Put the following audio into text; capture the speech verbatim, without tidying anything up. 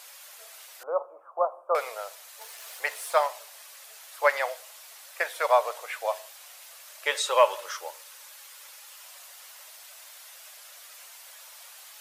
L'heure du choix sonne. Médecin, soignant, quel sera votre choix? Quel sera votre choix?